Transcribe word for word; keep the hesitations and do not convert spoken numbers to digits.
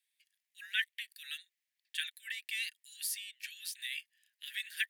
उल्लट्टीकुलम, चलकुडी के ओसी जोस ने अविन्हट्टी